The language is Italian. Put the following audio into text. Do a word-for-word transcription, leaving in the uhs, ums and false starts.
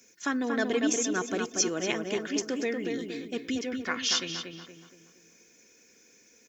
Fanno una brevissima apparizione anche Christopher Lee e Peter Cushing.